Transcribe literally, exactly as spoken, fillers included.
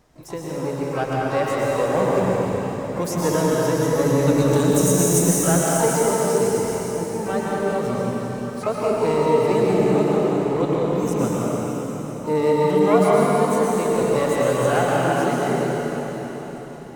cento e noventa e quatro peças até ontem, considerando duzentos e dez mil habitantes, testados seis por cento, mais do que nós. Só que, é, vendo por outro prisma, é, dos nossos duzentos e setenta peças realizadas,